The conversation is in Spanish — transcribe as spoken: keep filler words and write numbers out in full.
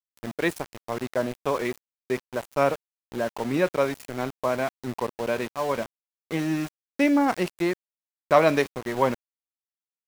empresas que fabrican esto es desplazar la comida tradicional para incorporar esto. Ahora, el tema es que te hablan de esto, que bueno,